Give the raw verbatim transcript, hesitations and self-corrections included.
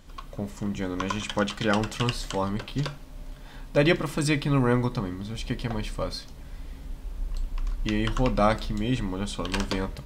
confundindo, né? A gente pode criar um transform aqui. Daria pra fazer aqui no Wrangle também, mas eu acho que aqui é mais fácil. E aí rodar aqui mesmo, olha só, noventa